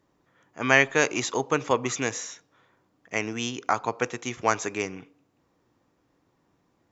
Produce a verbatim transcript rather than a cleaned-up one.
America is open for business and we are competitive once again